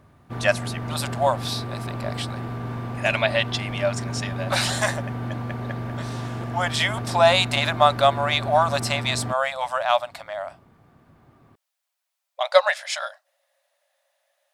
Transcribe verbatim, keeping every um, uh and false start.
Jets receiver. Those are dwarfs, I think, actually. Get out of my head, Jamie. I was going to say that. Would you play David Montgomery or Latavius Murray over Alvin Kamara? Montgomery for sure.